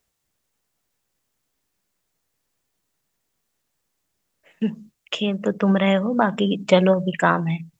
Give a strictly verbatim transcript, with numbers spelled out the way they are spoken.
खेल तो तुम रहे हो, बाकी चलो अभी काम है।